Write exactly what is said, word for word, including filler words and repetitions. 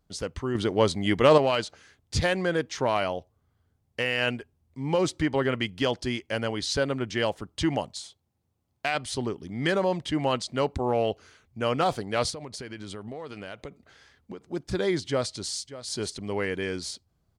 that proves it wasn't you. But otherwise, ten-minute trial, and most people are going to be guilty, and then we send them to jail for two months. Absolutely. Minimum two months, no parole, no nothing. Now, some would say they deserve more than that, but with, with today's justice, justice system the way it is,